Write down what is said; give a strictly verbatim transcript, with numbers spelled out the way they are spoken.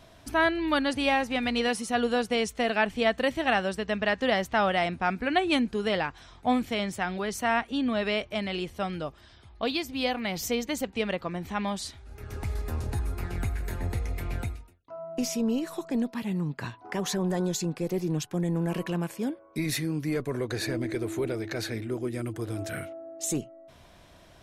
¿Están? Buenos días, bienvenidos y saludos de Esther García. trece grados de temperatura a esta hora en Pamplona y en Tudela, once en Sangüesa y nueve en Elizondo. Hoy es viernes seis de septiembre, comenzamos. ¿Y si mi hijo, que no para nunca, causa un daño sin querer y nos ponen una reclamación? ¿Y si un día por lo que sea me quedo fuera de casa y luego ya no puedo entrar? Sí.